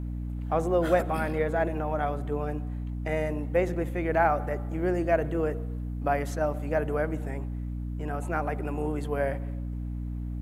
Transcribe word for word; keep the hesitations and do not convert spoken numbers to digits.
I was a little wet behind the ears. I didn't know what I was doing, and basically figured out that you really got to do it by yourself. You got to do everything. You know, it's not like in the movies where